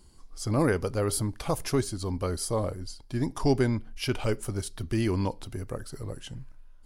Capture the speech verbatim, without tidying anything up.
scenario, but there are some tough choices on both sides. Do you think Corbyn should hope for this to be or not to be a Brexit election?